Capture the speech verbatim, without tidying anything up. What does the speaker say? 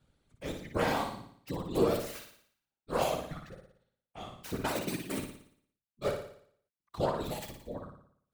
Anthony Brown, Jordan Lewis, they're all under contract. Um, so not a huge thing, but corner is also corner.